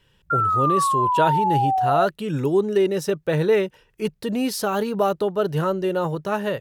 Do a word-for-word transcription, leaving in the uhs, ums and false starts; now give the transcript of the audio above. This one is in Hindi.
उन्होंने सोचा ही नहीं था कि लोन लेने से पहले इतनी सारी बातों पर ध्यान देना होता है।